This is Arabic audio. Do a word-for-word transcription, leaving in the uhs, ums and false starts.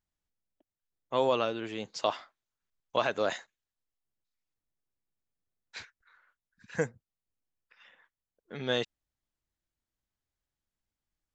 هو الهيدروجين صح. واحد واحد. ماشي.